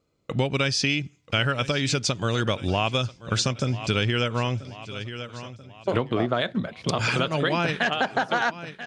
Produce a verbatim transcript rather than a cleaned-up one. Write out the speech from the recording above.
What would I see? I heard. I thought you said something earlier about lava or something. Did I hear that wrong? Did I hear that wrong? I don't believe I ever mentioned lava. I don't know why.